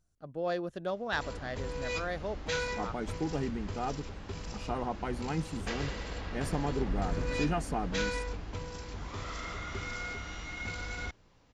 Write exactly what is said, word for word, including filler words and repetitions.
A boy with a noble appetite is never a hope. Rapaz todo arrebentado, acharam o rapaz lá em Suzano essa madrugada. Vocês já sabem, né?